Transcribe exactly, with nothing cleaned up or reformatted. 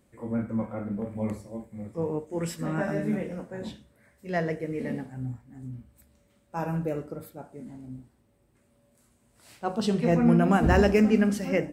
Komento makarni ba molos ako. Oo, puros mga ano. Nilalagyan nila ng ano, ng parang velcro flap yung ano mo. Tapos yung head mo naman, lalagyan din ng sa head.